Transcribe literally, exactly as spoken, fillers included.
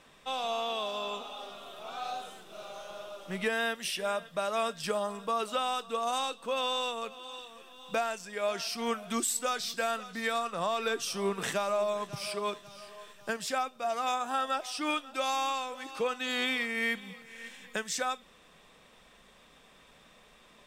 میگم شب برات جان بازا دعا کن. بعضیاشون دوست داشتن بیان حالشون خراب شد، امشب برا همشون دعا میکنیم. امشب